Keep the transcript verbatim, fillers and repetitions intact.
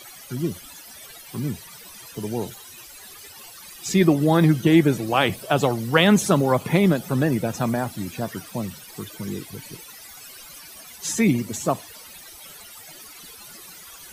For you, for me, for the world. See the one who gave his life as a ransom or a payment for many. That's how Matthew chapter twenty, verse twenty-eight puts it. See the suffering.